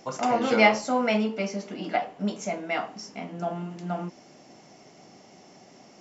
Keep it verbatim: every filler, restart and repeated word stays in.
oh look there are so many places to eat like mix and melts and nom nom